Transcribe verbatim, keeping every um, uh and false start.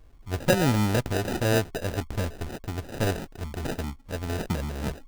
The following letter serves as a preface to the first edition of this memoir.